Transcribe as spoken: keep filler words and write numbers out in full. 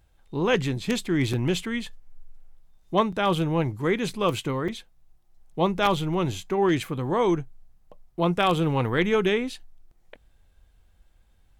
Legends, Histories, and Mysteries, one thousand one Greatest Love Stories, one thousand one Stories for the Road, one thousand one Radio Days,